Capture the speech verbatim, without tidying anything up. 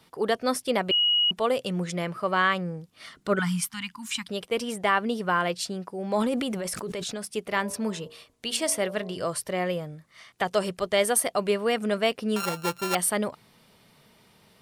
k udatnosti na poli i mužném chování. Podle historiků však někteří z dávných válečníků mohli být ve skutečnosti transmuži, píše server The Australian. Tato hypotéza se objevuje v nové knize Děti Jasanu